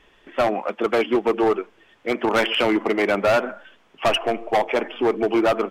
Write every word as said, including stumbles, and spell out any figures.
são através do elevador entre o resto do chão e o primeiro andar, faz com que qualquer pessoa de mobilidade